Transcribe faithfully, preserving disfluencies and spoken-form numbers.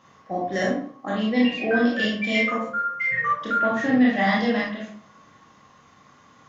popular, or even own a type of to perform a random act of